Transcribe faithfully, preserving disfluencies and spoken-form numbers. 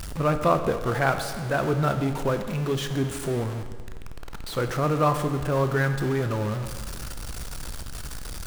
But I thought that perhaps that would not be quite English good form, so I trotted off with a telegram to Leonora.